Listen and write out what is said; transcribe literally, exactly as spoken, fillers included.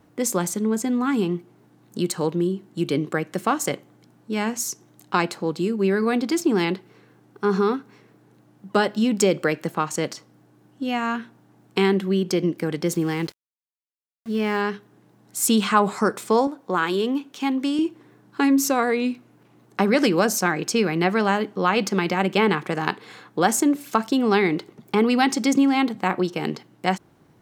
This lesson was in lying. You told me you didn't break the faucet. Yes. I told you we were going to Disneyland. Uh-huh. But you did break the faucet. Yeah. And we didn't go to Disneyland. Yeah. See how hurtful lying can be? I'm sorry. I really was sorry, too. I never li- lied to my dad again after that. Lesson fucking learned. And we went to Disneyland that weekend. Best